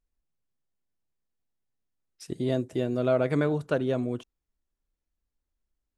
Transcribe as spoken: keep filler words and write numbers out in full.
Sí, entiendo. La verdad que me gustaría mucho.